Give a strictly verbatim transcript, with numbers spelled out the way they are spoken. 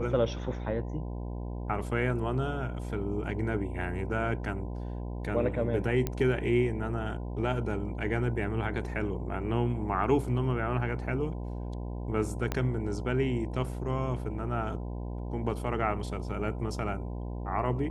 بفضل اشوفه في حياتي. حرفيا وانا في الاجنبي يعني ده كان وانا كان كمان بداية كده ايه ان انا لا ده الاجانب بيعملوا حاجات حلوة مع انهم معروف ان هم بيعملوا حاجات حلوة. بس ده كان بالنسبة لي طفرة في ان انا اكون بتفرج على مسلسلات مثلا عربي